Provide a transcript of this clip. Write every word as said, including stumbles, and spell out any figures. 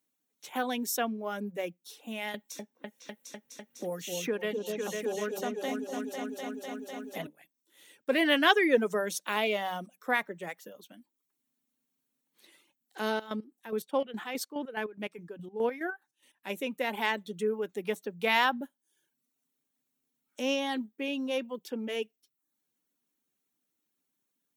telling someone they can't or shouldn't afford something. Anyway. But in another universe, I am a Cracker Jack salesman. Um, I was told in high school that I would make a good lawyer. I think that had to do with the gift of gab and being able to make